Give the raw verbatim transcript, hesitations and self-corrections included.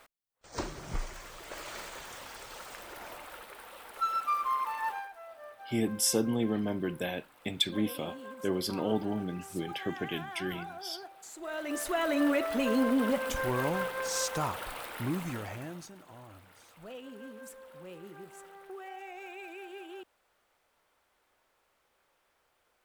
He had suddenly remembered that, in Tarifa, there was an old woman who interpreted dreams. Swirling, swirling, rippling. Twirl, stop. Move your hands and arms. Waves, waves, waves.